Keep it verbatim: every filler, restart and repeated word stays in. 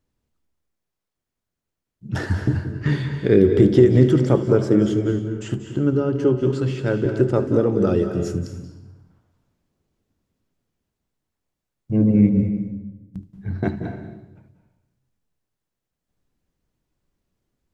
Ee, peki ne tür tatlılar seviyorsun? Böyle sütlü mü daha çok yoksa şerbetli tatlılara mı daha yakınsın? Hmm.